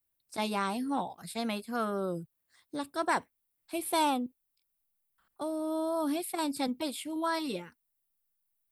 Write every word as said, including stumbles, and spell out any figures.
จะย้ายหอใช่ไหมเธอแล้วก็แบบให้แฟนโอ้ให้แฟนฉันไปช่วยอ่ะ